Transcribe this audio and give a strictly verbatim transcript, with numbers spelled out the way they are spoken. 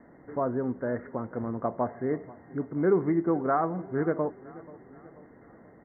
fazer um teste com a câmera no capacete. E o primeiro vídeo que eu gravo, veja que é